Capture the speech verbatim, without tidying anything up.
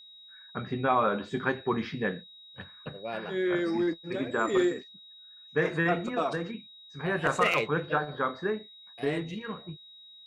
un petit peu le secret de Polichinelle. Voilà. d'ailleurs d'ailleurs اسمح لي جعفر قبل جاك جامسلي d'ailleurs